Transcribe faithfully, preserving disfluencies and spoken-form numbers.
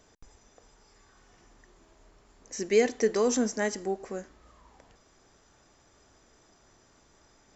сбер ты должен знать буквы